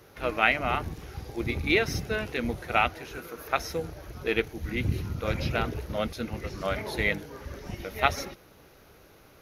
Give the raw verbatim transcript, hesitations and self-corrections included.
Weimar, wo die erste demokratische Verfassung der Republik Deutschland neunzehnhundertneunzehn verfasst